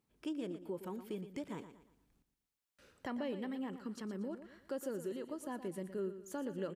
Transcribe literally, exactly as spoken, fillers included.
Ghi nhận của phóng viên Tuyết Hạnh. Tháng bảy năm hai nghìn không trăm hai mươi mốt, cơ sở dữ liệu quốc gia về dân cư do lực lượng